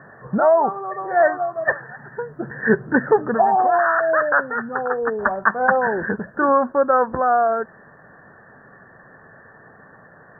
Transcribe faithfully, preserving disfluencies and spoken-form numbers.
No! No, no, no, yes. no, no, no. I'm gonna oh, no, I fell. Do it for the vlog.